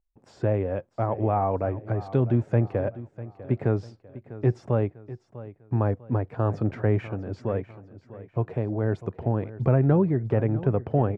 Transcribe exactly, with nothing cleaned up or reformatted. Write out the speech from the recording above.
say it out loud. I, I still do think it because it's like my my concentration is like, okay, where's the point? But I know you're getting to the point.